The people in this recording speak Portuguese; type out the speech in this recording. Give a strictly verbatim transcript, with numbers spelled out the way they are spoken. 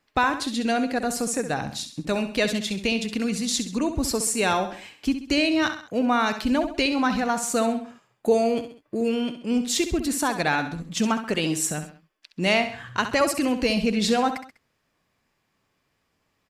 parte dinâmica da sociedade. Então, o que a gente entende é que não existe grupo social que tenha uma, que não tenha uma relação com um, um tipo de sagrado, de uma crença, né? Até os que não têm religião